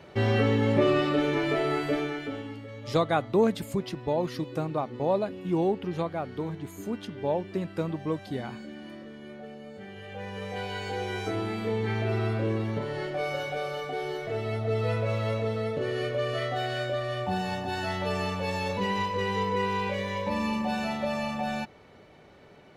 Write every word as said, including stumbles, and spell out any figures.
Jogador de futebol chutando a bola e outro jogador de futebol tentando bloquear.